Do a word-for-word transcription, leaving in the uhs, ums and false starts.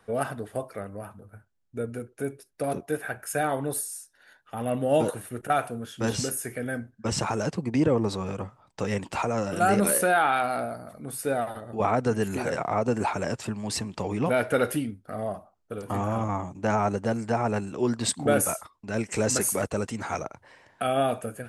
لوحده فقرة لوحده ده. ده, ده ت- تقعد تضحك ساعة ونص على ب- المواقف بتاعته، مش مش بس بس كلام. بس حلقاته كبيرة ولا صغيرة؟ طيب يعني الحلقة اللي لا، نص هي، ساعة نص ساعة وعدد الح... بالكتير. عدد الحلقات في الموسم طويلة؟ لا، تلاتين، اه تلاتين حلقة. اه، ده على ده ده على الاولد سكول بقى، بس ده الكلاسيك بقى بس ثلاثين حلقة. اه تلاتين